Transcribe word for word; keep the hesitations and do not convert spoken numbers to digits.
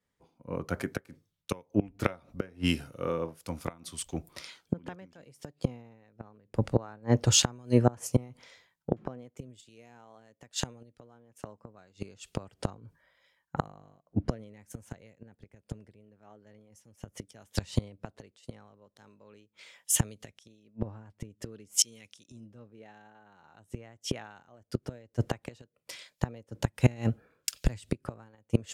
také, takéto ultrabehy v tom Francúzsku? No tam je to istotne veľmi populárne. To Chamonix vlastne úplne tým žije, ale tak Chamonix podľa mňa celkovo aj žije športom. Uh, úplne inak som sa, napríklad v tom Grindelwalderne som sa cítila strašne nepatrične, lebo tam boli sami takí bohatí turisti, nejakí Indovia, Aziati, ale tuto je to také, že tam je to také prešpikované tým